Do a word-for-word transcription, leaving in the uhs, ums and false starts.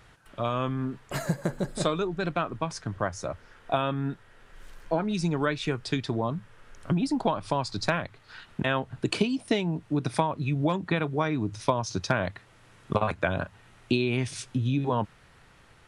Um, so a little bit about the bus compressor. Um, I'm using a ratio of two to one. I'm using quite a fast attack. Now, the key thing with the fast, you won't get away with the fast attack like that if you are